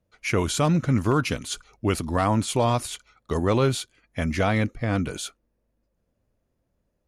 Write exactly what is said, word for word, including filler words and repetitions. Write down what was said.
show some convergence with ground sloths, gorillas, and giant pandas.